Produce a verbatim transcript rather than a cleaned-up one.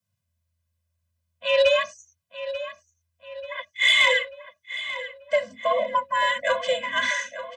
เต็มโต๊ะมากๆโอเคค่ะโอเค